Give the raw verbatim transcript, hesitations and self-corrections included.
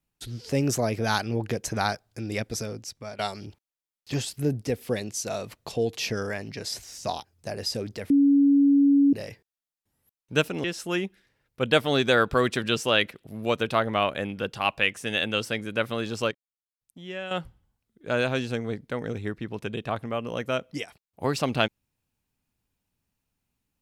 things like that, and we'll get to that in the episodes, but um, just the difference of culture and just thought that is so different today. Definitely, but definitely their approach of just like what they're talking about and the topics and, and those things, it definitely just like, yeah, uh, how do you think we don't really hear people today talking about it like that? Yeah. Or sometimes